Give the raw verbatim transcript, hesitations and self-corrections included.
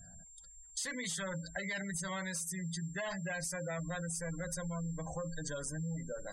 چه میشد اگر میتوانستیم که ده درصد اول ثروتمان به خود اجازه نمیدادند؟